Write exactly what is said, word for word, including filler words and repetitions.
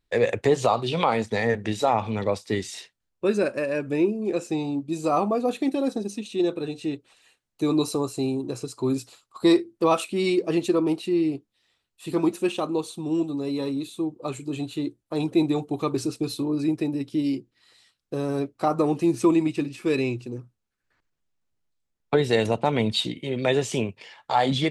É, é pesado demais, né? É bizarro um negócio desse. Pois é, é, é bem, assim, bizarro, mas eu acho que é interessante assistir, né, pra gente ter uma noção, assim, dessas coisas. Porque eu acho que a gente geralmente fica muito fechado no nosso mundo, né, e aí isso ajuda a gente a entender um pouco a cabeça das pessoas e entender que eh, cada um tem seu limite ali diferente, né. Pois é, exatamente. E- mas assim, aí de